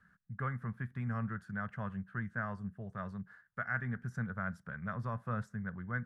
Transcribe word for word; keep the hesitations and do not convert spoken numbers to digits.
going from fifteen hundred to now charging three thousand, four thousand, but adding a percent of ad spend. That was our first thing that we went